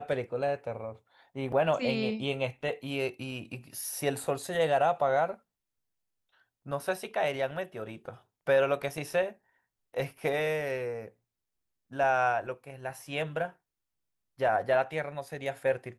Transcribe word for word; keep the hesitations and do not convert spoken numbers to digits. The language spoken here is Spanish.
película de terror. Y bueno, en, Sí. y en este, y, y, y si el sol se llegara a apagar, no sé si caerían meteoritos, pero lo que sí sé es que la, lo que es la siembra, ya, ya la tierra no sería fértil